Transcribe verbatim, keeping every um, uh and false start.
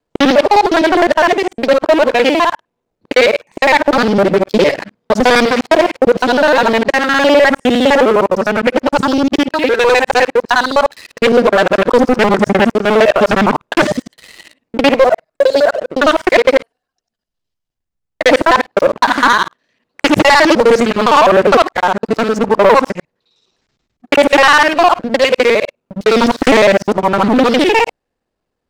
Y luego poner detalles, yo como quería que sea cuando yo quiera. O sea, no estoy escuchando la mente a nadie así, o sea, no estoy pasando un minuto y luego voy a estar escuchando que es por la recursos que hemos hecho, o sea, no. Digo, no sé, exacto, ajá, que sea algo, porque si no, le toca, escuchando su voz, que sea algo de que yo no sé, eso, como no me dije,